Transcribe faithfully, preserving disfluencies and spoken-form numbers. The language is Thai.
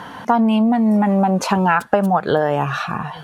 ตอนนี้มันมันมันชะงักไปหมดเลยอะค่ะ